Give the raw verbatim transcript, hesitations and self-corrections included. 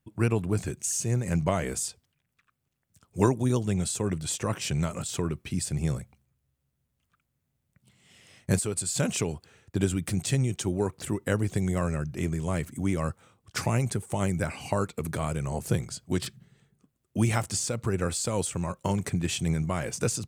riddled with its sin and bias, we're wielding a sword of destruction, not a sword of peace and healing. And so it's essential that as we continue to work through everything we are in our daily life, we are trying to find that heart of God in all things, which we have to separate ourselves from our own conditioning and bias. This is